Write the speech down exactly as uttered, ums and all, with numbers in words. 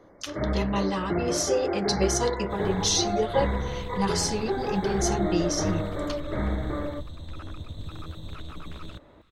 Der Malawisee entwässert über den Chirek nach Süden in den Sambesi.